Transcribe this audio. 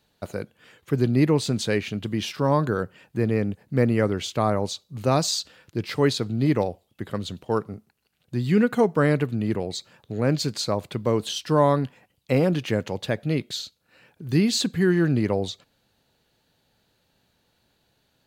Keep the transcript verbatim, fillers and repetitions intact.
method for the needle sensation to be stronger than in many other styles. Thus, the choice of needle becomes important. The Unico brand of needles lends itself to both strong and gentle techniques. These superior needles